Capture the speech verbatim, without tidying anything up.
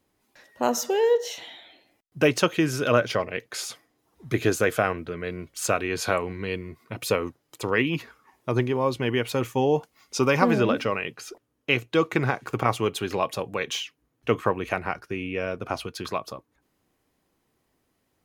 Password? They took his electronics because they found them in Sadia's home in episode three, I think it was, maybe episode four. So they have mm. his electronics. If Doug can hack the password to his laptop, which Doug probably can hack the uh, the password to his laptop,